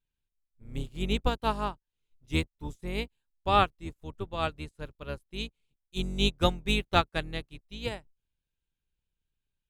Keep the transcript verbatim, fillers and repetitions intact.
मिगी नेईं पता हा जे तुसें भारती फुटबाल दी सरपरस्ती इन्नी गंभीरता कन्नै कीती ऐ।